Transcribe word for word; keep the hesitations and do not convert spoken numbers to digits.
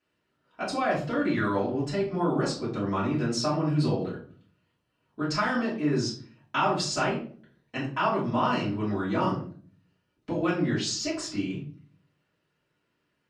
That's why a thirty-year-old will take more risk with their money than someone who's older. Retirement is out of sight and out of mind when we're young. But when you're sixty,